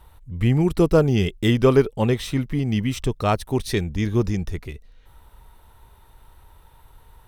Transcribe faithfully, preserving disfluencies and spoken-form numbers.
বিমূর্ততা নিয়ে এই দলের অনেক শিল্পীই নিবিষ্ট কাজ করছেন দীর্ঘদিন থেকে